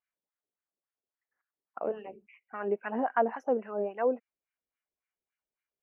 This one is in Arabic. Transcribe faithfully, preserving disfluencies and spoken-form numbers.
هاقول لِك، هاقول لِك على ح على حسب الهواية لو ال